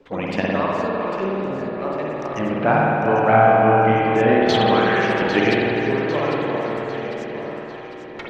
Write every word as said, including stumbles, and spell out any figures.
twenty ten. And with that, we'll wrap up what will be today. Just a reminder, the tickets